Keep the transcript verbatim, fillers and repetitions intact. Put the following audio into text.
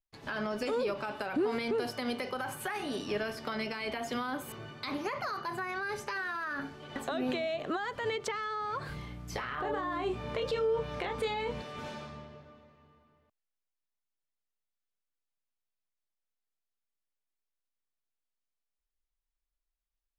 あのぜひよかったらコメントしてみてください。よろしくお願いいたします。ありがとうございました。オッケー、またね、チャオ。チャオ。バイバイ。Thank you。Grazie。